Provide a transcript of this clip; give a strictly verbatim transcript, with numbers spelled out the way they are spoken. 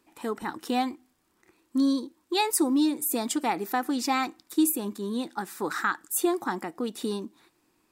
投票權。二、演出面選出嘅立法會站，去選舉人來符合簽款嘅規定。